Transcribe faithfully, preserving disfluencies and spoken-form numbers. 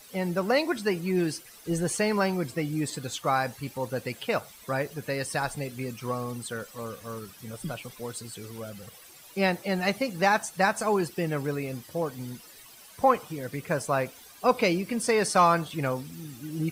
And the language they use is the same language they use to describe people that they kill, right? That they assassinate via drones or, or, or you know, special forces or whoever. And and I think that's that's always been a really important point here because, like, okay, you can say Assange, you know,